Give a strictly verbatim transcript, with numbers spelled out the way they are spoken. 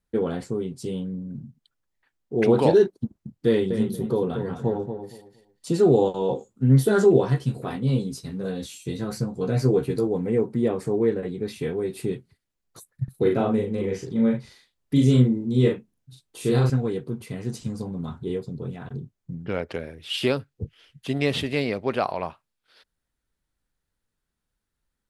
对我来说已经，我足够。我觉得对已经足够了。然后，其实我嗯，虽然说我还挺怀念以前的学校生活，但是我觉得我没有必要说为了一个学位去回到那那个时，因为毕竟你也学校生活也不全是轻松的嘛，也有很多压力。嗯，对对，行，今天时间也不早了。